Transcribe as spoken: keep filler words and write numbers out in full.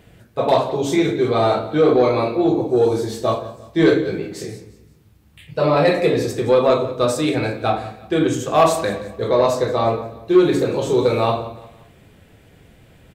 Tapahtuu siirtyvää työvoiman ulkopuolisista työttömiksi. Tämä hetkellisesti voi vaikuttaa siihen, että työllisyysaste, joka lasketaan työllisten osuutena